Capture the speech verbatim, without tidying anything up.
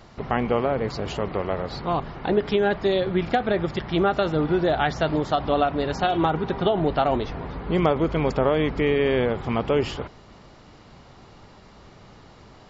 پنج دلار صد و هشتاد دلار است. آه همین قیمت ویل کپ را گفتی قیمت از حدود هشتصد نهصد دلار میرسه، مربوط کدام موتورا میشه؟ این مربوط موتورایی که قیمتاش